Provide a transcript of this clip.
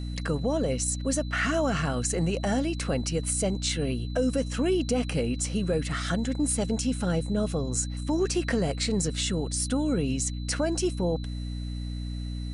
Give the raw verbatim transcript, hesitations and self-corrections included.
Edgar Wallace was a powerhouse in the early twentieth century. Over three decades, he wrote one hundred seventy-five novels, forty collections of short stories, twenty-four